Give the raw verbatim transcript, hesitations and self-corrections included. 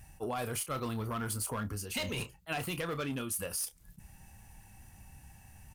why they're struggling with runners in scoring position. Hit me. And I think everybody knows this.